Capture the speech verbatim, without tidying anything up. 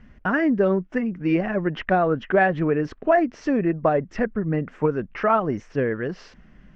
I don't think the average college graduate is quite suited by temperament for the trolley service.